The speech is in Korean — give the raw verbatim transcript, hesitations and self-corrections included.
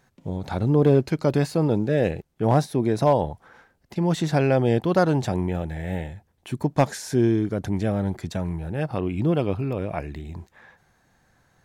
어, 다른 노래를 틀까도 했었는데 영화 속에서 티모시 샬라메의 또 다른 장면에 주크박스가 등장하는 그 장면에 바로 이 노래가 흘러요. 알린.